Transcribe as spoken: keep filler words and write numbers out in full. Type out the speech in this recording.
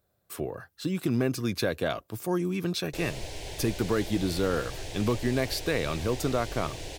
for, so you can mentally check out before you even check in. Take the break you deserve and book your next stay on Hilton dot com.